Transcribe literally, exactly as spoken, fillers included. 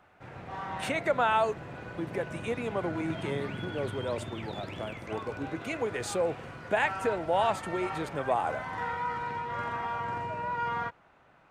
Kick them out. We've got the idiom of the week, and who knows what else we will have time for. But we begin with this. So back to Lost Wages, Nevada.